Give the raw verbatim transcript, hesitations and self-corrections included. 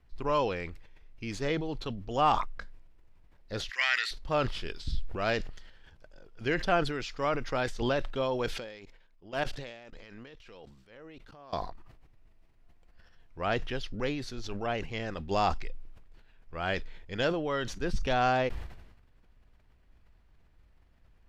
throwing, he's able to block Estrada's punches, right? There are times where Estrada tries to let go with a left hand, and Mitchell, very calm, right, just raises the right hand to block it, right? In other words, this guy